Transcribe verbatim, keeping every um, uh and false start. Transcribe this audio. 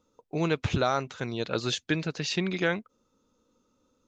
ohne Plan trainiert. Also ich bin tatsächlich hingegangen